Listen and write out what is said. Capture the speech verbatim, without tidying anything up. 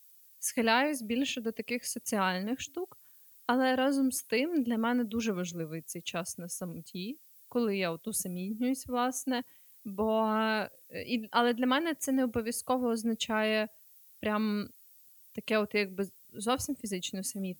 Схиляюсь більше до таких соціальних штук, але разом з тим для мене дуже важливий цей час на самоті, коли я от усамітнююсь, власне. Бо, е, і, але для мене це не обов'язково означає прям таке, от якби зовсім фізичну самітність.